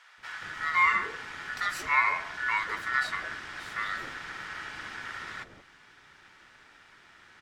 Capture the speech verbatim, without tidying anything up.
Das war Lord Definition.